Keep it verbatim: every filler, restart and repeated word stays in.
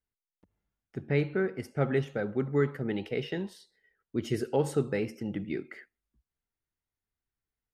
The paper is published by Woodward Communications, which is also based in Dubuque.